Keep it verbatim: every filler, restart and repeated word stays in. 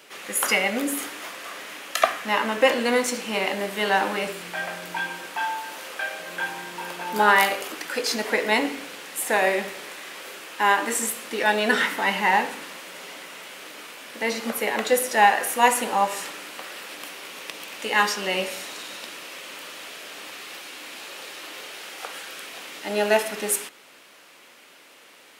the stems. Now I'm a bit limited here in the villa with my kitchen equipment, so uh, this is the only knife I have. But as you can see, I'm just uh, slicing off the outer leaf, and you're left with this